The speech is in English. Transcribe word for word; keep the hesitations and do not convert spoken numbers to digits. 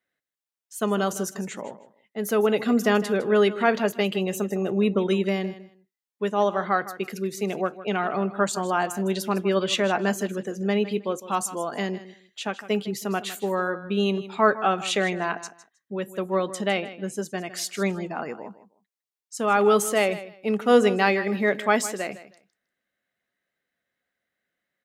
someone else's control. And so when it comes down to it, really, privatized banking is something that we believe in with all of our hearts because we've seen it work in our own personal lives, and we just want to be able to share that message with as many people as possible. And Chuck, thank you so much for being part of sharing that with the world today. This has been extremely valuable. So I will say, in closing, now you're going to hear it twice today.